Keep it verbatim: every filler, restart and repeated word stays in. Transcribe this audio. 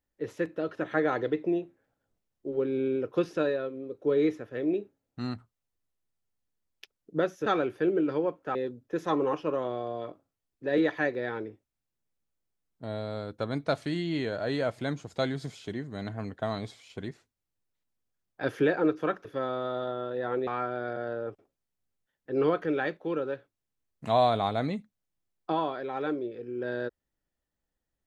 الست اكتر حاجه عجبتني، والقصه يا- كويسه، فاهمني. امم بس على الفيلم اللي هو بتاع تسعة من عشرة لأي حاجة يعني. آه، طب انت في اي افلام شفتها ليوسف الشريف بما ان احنا بنتكلم عن يوسف الشريف؟ أفلام أنا اتفرجت ف يعني ع- إن هو كان لعيب كورة ده. اه، العالمي. اه العالمي ال-